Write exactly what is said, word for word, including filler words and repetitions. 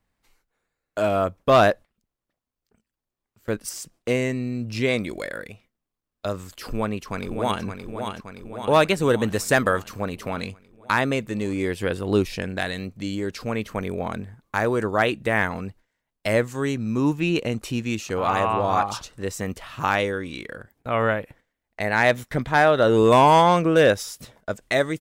Uh, but for this, in January of twenty twenty-one, well, I guess it would have been December of twenty twenty, I made the New Year's resolution that in the year twenty twenty-one, I would write down every movie and T V show I have watched this entire year. All right. And I have compiled a long list of everything